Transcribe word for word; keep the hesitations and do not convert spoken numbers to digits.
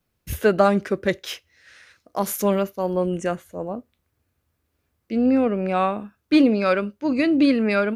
Sedan köpek. Az sonra sallanacağız falan. Bilmiyorum ya. Bilmiyorum. Bugün bilmiyorum.